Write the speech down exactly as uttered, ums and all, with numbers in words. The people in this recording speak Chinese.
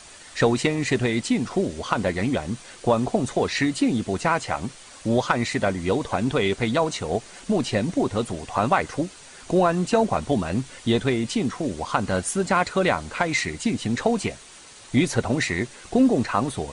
首先是对进出武汉的人员管控措施进一步加强。武汉市的旅游团队被要求目前不得组团外出。公安交管部门也对进出武汉的私家车辆开始进行抽检。与此同时，公共场所